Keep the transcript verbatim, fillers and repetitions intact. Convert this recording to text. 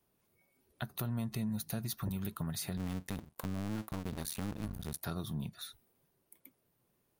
Actualmente no está disponible comercialmente como una combinación en los Estados Unidos.